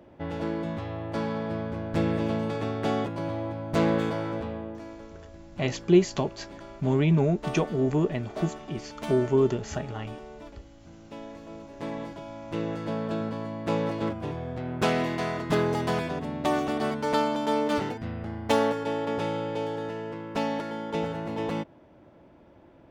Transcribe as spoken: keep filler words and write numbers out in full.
As play stopped, Moreno jogged over and hoofed it over the sideline.